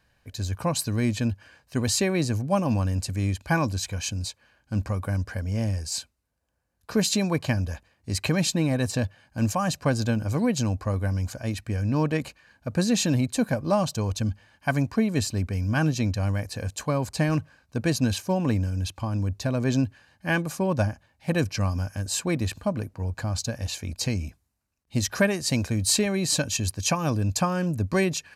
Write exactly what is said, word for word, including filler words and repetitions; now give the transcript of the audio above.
actors across the region through a series of one-on-one interviews, panel discussions and programme premieres. Christian Wikander is Commissioning Editor and Vice President of Original Programming for H B O Nordic, a position he took up last autumn, having previously been Managing Director of twelve Town, the business formerly known as Pinewood Television, and before that, Head of Drama at Swedish public broadcaster S V T. His credits include series such as The Child in Time, The Bridge,